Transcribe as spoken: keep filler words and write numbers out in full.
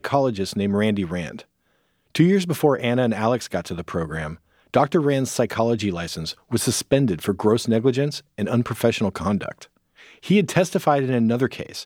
psychologist named Randy Rand. Two years before Anna and Alex got to the program, Doctor Rand's psychology license was suspended for gross negligence and unprofessional conduct. He had testified in another case